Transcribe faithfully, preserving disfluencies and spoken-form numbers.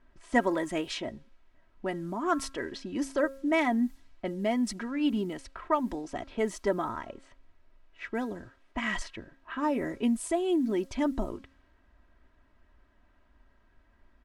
civilization, when monsters usurp men and men's greediness crumbles at his demise. Shriller, faster, higher, insanely tempoed.